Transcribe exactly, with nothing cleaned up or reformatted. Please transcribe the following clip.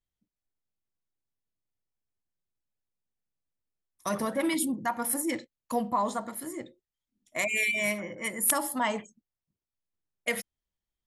Ou então até mesmo dá para fazer. Com paus dá para fazer. É, é self-made.